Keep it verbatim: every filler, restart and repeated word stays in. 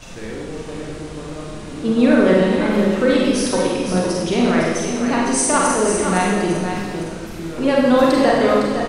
In year eleven and the previous topic, modus degeneratus, we have discussed electromagnetism. We have noted that there are